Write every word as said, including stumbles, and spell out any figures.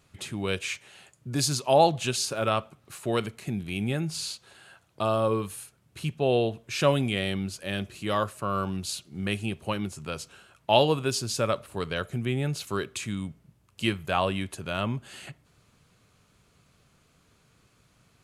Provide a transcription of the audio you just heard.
to which this is all just set up for the convenience of people showing games and P R firms making appointments of this. All of this is set up for their convenience, for it to give value to them.